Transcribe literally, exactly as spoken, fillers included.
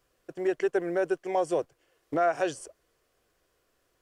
ثلاثمائة لتر من ماده المازوت مع حجز